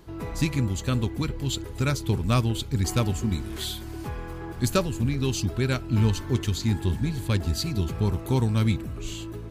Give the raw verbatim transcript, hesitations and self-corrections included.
Siguen buscando cuerpos trastornados en Estados Unidos. Estados Unidos supera los ochocientos mil fallecidos por coronavirus.